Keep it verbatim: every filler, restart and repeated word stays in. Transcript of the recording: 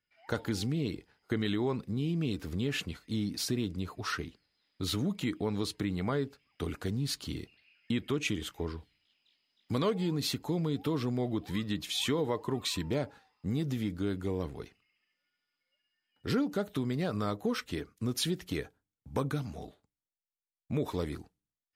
Как и змеи, хамелеон не имеет внешних и средних ушей. Звуки он воспринимает только низкие, и то через кожу. Многие насекомые тоже могут видеть все вокруг себя, не двигая головой. Жил как-то у меня на окошке, на цветке, богомол. Мух ловил.